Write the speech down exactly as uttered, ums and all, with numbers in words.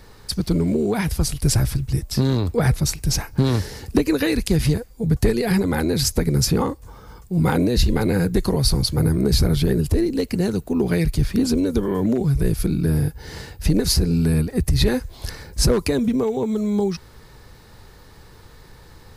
نسبة النمو واحد فاصلة تسعة في البلاد، واحد فاصلة تسعة، لكن غير كافية، وبالتالي احنا ما عندناش ستاغناسيون وما عندناش معناها ديكروسونس، معناها ماناش راجعين للتالي، لكن هذا كله غير كافي. لازم ندعمو هذا في في نفس الاتجاه، سواء كان بما هو من موجود